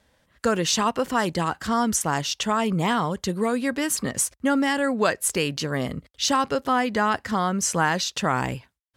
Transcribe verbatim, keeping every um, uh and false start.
Go to shopify.com slash try now to grow your business, no matter what stage you're in. Shopify.com slash try.